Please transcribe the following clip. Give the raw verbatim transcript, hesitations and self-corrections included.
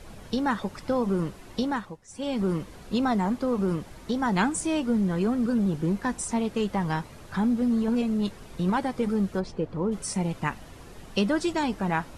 今北東軍、今北西軍、今南東軍、今南西軍のよん軍に分割されていたが、寛文よねんに今立軍として統一された。江戸時代から